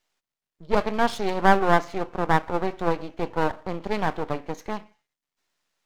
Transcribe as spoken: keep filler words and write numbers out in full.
Diagnosi ebaluazio probak hobeto egiteko entrenatu gaitezke.